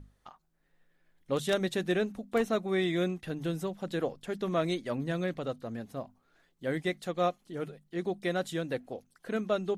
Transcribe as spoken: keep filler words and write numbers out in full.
러시아 매체들은 폭발 사고에 이은 변전소 화재로 철도망이 영향을 받았다면서 열객처가 일곱 개나 지연됐고 크림반도